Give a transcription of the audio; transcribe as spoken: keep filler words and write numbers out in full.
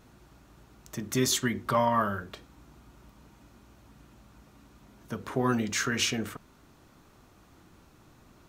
to disregard the poor nutrition from